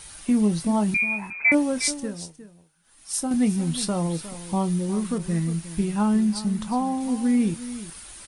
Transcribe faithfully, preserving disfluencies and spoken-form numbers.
He was lying still, sunning himself on the riverbank behind some tall reef.